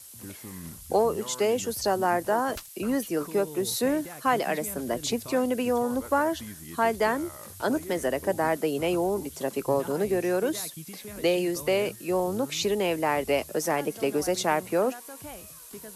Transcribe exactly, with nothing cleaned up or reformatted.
O üçte şu sıralarda Yüzyıl Köprüsü, Hal arasında çift yönlü bir yoğunluk var. Hal'den Anıt Mezar'a kadar da yine yoğun bir trafik olduğunu görüyoruz. D yüzde yoğunluk Şirinevler'de özellikle göze çarpıyor.